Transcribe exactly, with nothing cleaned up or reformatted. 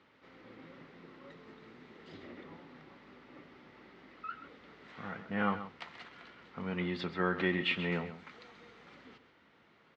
All right, now I'm going to use a variegated chenille.